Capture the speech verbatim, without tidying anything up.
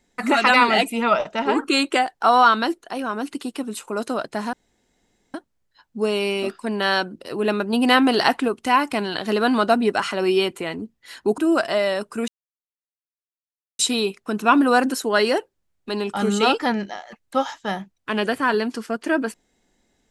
فاكرة حاجة بعمل اكل عملتيها وقتها؟ وكيكه. اه عملت، ايوه عملت كيكه بالشوكولاته وقتها. تحفة. وكنا ب- ولما بنيجي نعمل اكل وبتاع كان غالبا الموضوع بيبقى حلويات يعني. وكنت آه كروشيه، كنت بعمل ورد صغير من الله، الكروشيه. كان تحفة. انا ده اتعلمته فتره بس